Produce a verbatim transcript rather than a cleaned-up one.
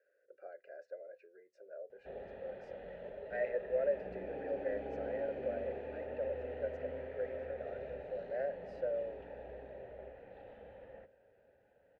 the podcast, I wanted to read some Elder Scrolls books. I had wanted to do the Real Grand Zion, but I don't think that's going to be great for an audio format, so